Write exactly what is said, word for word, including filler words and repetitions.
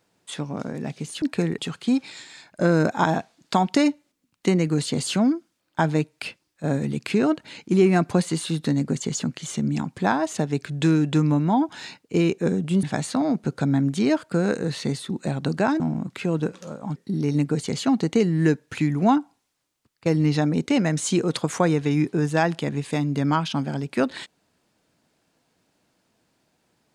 sur euh, la question que la Turquie euh, a tenté des négociations avec euh, les Kurdes. Il y a eu un processus de négociation qui s'est mis en place avec deux, deux moments. Et euh, d'une façon, on peut quand même dire que euh, c'est sous Erdogan, en Kurde, euh, les négociations ont été le plus loin qu'elles n'aient jamais été, même si autrefois il y avait eu Özal qui avait fait une démarche envers les Kurdes.